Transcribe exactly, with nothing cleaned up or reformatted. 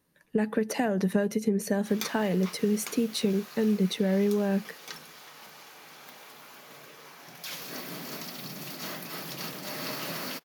Lacretelle devoted himself entirely to his teaching and literary work.